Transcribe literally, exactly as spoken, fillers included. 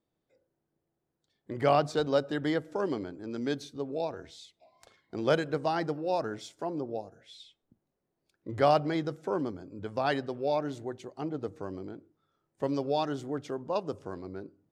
And God said, let there be a firmament in the midst of the waters, and let it divide the waters from the waters. And God made the firmament and divided the waters which are under the firmament from the waters which are above the firmament.